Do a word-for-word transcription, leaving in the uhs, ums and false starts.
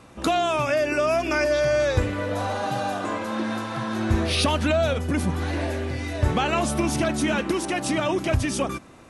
Chante-le plus fort. Balance tout ce que tu as, tout ce que tu as, où que tu sois.